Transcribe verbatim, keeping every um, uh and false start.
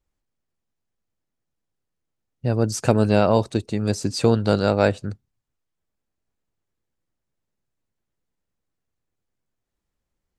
Ja, aber das kann man ja auch durch die Investitionen dann erreichen.